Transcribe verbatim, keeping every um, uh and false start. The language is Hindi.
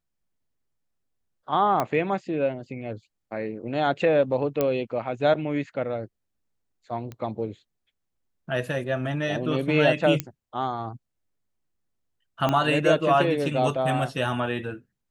हाँ फेमस सिंगर्स भाई, उन्हें अच्छे बहुत, एक हजार मूवीज कर रहा है सॉन्ग कंपोज। ऐसा है क्या? मैंने तो उन्हें भी सुना है अच्छा। कि हाँ, हमारे उन्हें भी इधर तो अच्छे से अरिजीत सिंह बहुत गाता। फेमस है हमारे इधर।